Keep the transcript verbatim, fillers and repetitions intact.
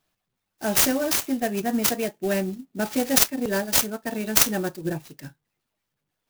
El seu estil de vida més aviat bohemi va fer descarrilar la seva carrera cinematogràfica.